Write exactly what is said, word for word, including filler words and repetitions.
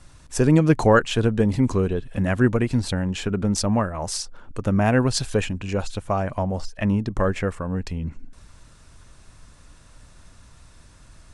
Sitting of the court should have been concluded, and everybody concerned should have been somewhere else, but the matter was sufficient to justify almost any departure from routine.